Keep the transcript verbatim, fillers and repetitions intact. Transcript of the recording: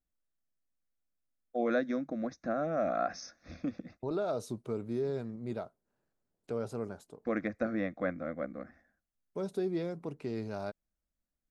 Hola John, ¿cómo estás? Hola, súper bien. Mira, te voy a ser honesto. ¿Por qué estás bien? Cuéntame, cuéntame. Pues estoy bien porque